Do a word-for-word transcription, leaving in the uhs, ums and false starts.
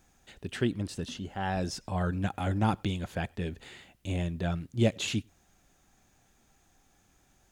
The treatments that she has are not, are not being effective, and um, yet she